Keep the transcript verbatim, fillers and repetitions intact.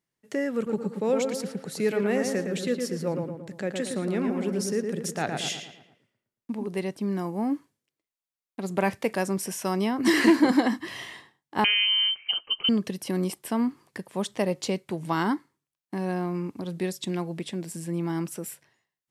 Върху какво ще се фокусираме следващият сезон. Така че, Соня, може да се представиш. Благодаря ти много. Разбрахте, казвам се Соня. а, нутриционист съм. Какво ще рече това? Разбира се, че много обичам да се занимавам с